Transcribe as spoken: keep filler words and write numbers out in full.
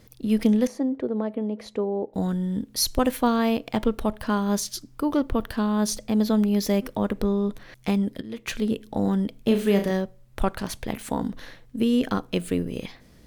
You can listen to The Migrant Next Door on Spotify, Apple Podcasts, Google Podcasts, Amazon Music, Audible, and literally on every other podcast platform. We are everywhere.